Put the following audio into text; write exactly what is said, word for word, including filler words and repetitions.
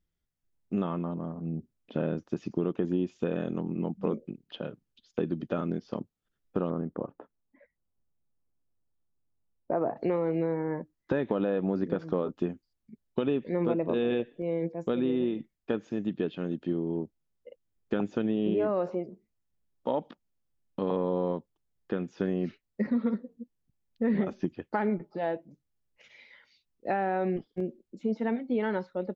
No, no, no, cioè, sei sicuro che esiste? Non, non pro- cioè, stai dubitando, insomma, però non importa. Vabbè, non, Te quale musica non, ascolti? Quali, non volevo eh, metterti in infastidire. quali canzoni ti piacciono di più? Canzoni Io sì. pop o canzoni classiche? Punk jazz. Ehm, sinceramente io non ascolto